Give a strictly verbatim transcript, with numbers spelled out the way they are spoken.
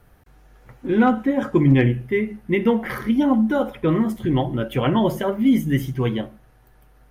L'intercommunalité n'est donc rien d'autre qu'un instrument naturellement au service des citoyens.